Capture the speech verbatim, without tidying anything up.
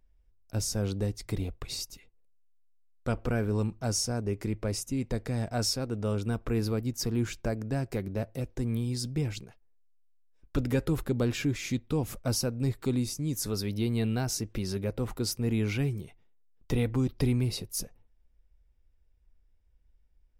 осаждать крепости. По правилам осады крепостей, такая осада должна производиться лишь тогда, когда это неизбежно. Подготовка больших щитов, осадных колесниц, возведение насыпей, заготовка снаряжения требует три месяца.